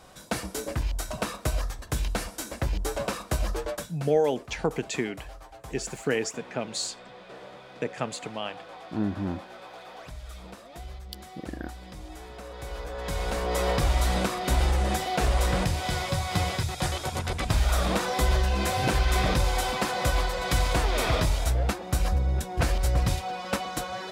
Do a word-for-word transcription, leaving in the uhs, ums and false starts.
Moral turpitude is the phrase that comes that comes to mind. Mm-hmm. Yeah.